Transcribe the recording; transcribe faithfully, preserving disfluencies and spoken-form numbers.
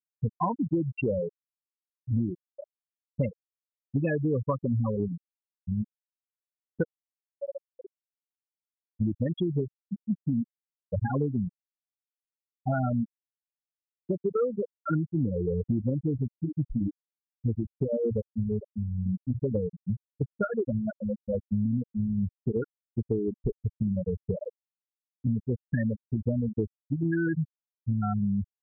But all the good shows, you, hey, you gotta do a fucking Halloween. Mm-hmm. So, the Adventures of the Halloween. Um, so for those that are unfamiliar, the Adventures of Pete Pete was a show that made um, Nickelodeon. It started out as like a minute-long short that they would put between other shows. And it just kind of presented this weird, um,